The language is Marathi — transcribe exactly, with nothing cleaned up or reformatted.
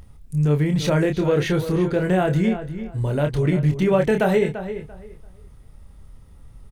नवीन शाळेत वर्ष सुरू करण्याआधी मला थोडी भीती वाटत आहे.